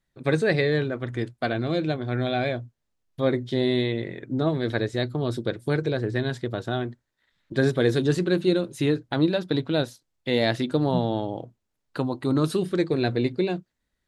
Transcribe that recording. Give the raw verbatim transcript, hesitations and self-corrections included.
Por eso dejé de verla, porque para no verla mejor no la veo. Porque no, me parecía como súper fuerte las escenas que pasaban. Entonces, por eso yo sí prefiero, si es, a mí las películas, eh, así como, como que uno sufre con la película,